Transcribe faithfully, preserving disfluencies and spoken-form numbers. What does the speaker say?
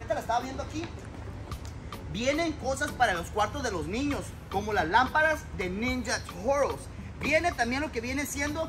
La estaba viendo aquí. Vienen cosas para los cuartos de los niños, como las lámparas de Ninja Turtles. Viene también lo que viene siendo